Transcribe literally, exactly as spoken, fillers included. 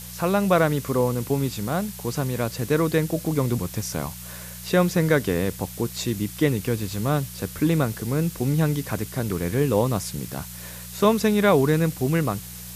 살랑바람이 불어오는 봄이지만 고삼이라 제대로 된 꽃구경도 못했어요. 시험 생각에 벚꽃이 밉게 느껴지지만 제 플리만큼은 봄 향기 가득한 노래를 넣어놨습니다. 수험생이라 올해는 봄을 만,